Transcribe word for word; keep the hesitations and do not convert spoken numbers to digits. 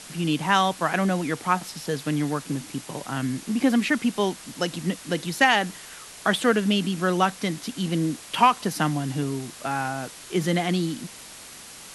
if you need help, or I don't know what your process is when you're working with people. Um, because I'm sure people, like you, like you said, are sort of maybe reluctant to even talk to someone who uh, is in any